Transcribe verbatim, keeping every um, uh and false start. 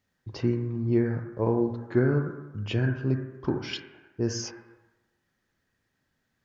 Eighteen-year-old girl gently pushed his